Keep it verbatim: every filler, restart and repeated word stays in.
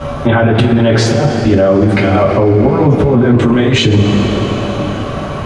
You know, how to do the next step. You know, we've got a world full of information.